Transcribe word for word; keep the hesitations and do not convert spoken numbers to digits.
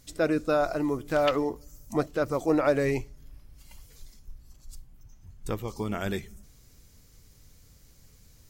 اشترط المبتاع متفق عليه. متفق عليه.